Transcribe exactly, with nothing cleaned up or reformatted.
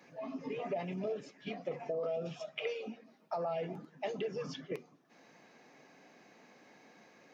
These animals keep the corals clean, alive, and disease-free.